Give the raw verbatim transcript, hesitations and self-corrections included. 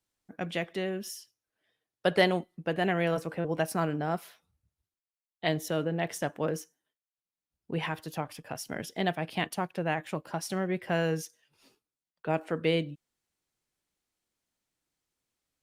objectives. But then but then I realized, okay, well, that's not enough. And so the next step was we have to talk to customers. And if I can't talk to the actual customer because God forbid